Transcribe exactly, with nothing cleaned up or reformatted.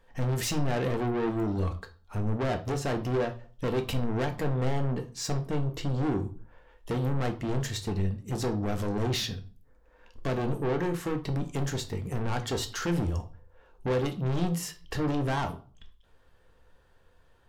And we've seen that everywhere you look on the web. This idea that it can recommend something to you that you might be interested in is a revelation. But in order for it to be interesting and not just trivial, what it needs to leave out